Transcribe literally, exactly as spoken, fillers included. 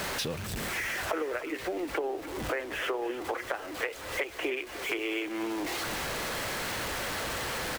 Allora, il punto penso importante è che ehm,